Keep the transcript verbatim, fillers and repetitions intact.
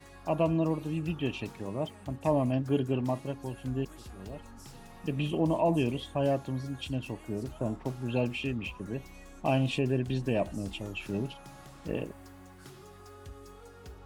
Adamlar orada bir video çekiyorlar. Yani tamamen gır gır matrak olsun diye çekiyorlar. İşte biz onu alıyoruz, hayatımızın içine sokuyoruz. Yani çok güzel bir şeymiş gibi. Aynı şeyleri biz de yapmaya çalışıyoruz. Ee,